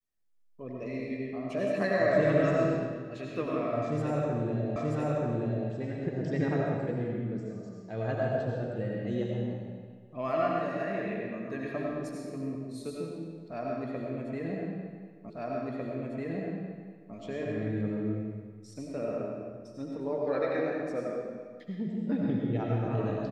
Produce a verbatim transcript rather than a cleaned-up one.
ولا ايه؟ انا مش عايز حاجه هتلاقيني بس ال... عشان تبقى هتلاقيني اعرف ال... هتلاقيني اعرف ال... هتلاقيني هتلاقيني اعرف الفيلم الممثل مثلا، او هات قفشات افلام اي حاجه. هو انا عندي انا ايوه انا قدامي خمن اسم الفيلم وقصته. تعالى دي خلينا فيها. تعالى دي خلينا فيها. عشان تمام يلا بينا. بس انت بس انت الله اكبر عليك، انا هكسبك. يا عم عادي.